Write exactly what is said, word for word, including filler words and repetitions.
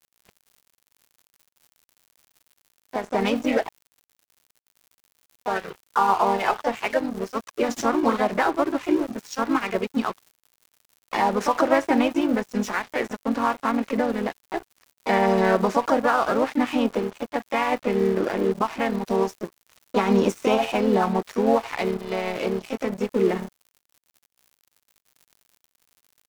فالسنة دي بقى اه اه يعني اكتر حاجه انبسطت فيها شرم، والغردقه برضو حلوه بس شرم عجبتني اكتر. أه بفكر بقى السنه دي، بس مش عارفه اذا كنت هعرف اعمل كده ولا لا. أه بفكر بقى اروح ناحيه الحته بتاعه البحر المتوسط، يعني الساحل، مطروح، الحتت دي كلها.